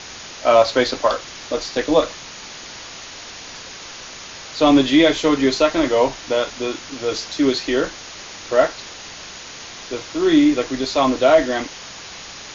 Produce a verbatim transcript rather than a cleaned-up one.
uh, space apart. Let's take a look. So on the G, I showed you a second ago that the this two is here, correct? The three, like we just saw in the diagram,